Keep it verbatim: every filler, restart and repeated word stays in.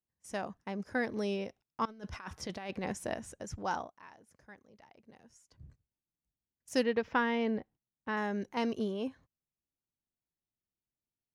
So I'm currently on the path to diagnosis as well as currently diagnosed. So to define um, M E,